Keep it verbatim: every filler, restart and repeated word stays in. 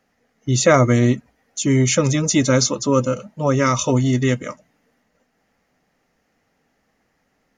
以下为据圣经记载所作的诺亚后裔列表。